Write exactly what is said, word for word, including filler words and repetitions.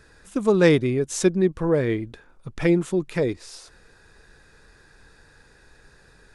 Death of a lady at Sydney Parade, a painful case.